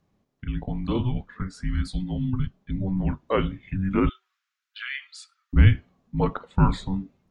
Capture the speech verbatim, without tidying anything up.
El condado recibe su nombre en honor al general James B. McPherson.